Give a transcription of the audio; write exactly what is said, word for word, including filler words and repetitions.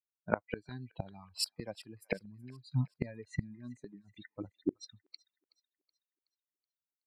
Rappresenta la "sfera celeste armoniosa" e ha le sembianze di una piccola chiesa.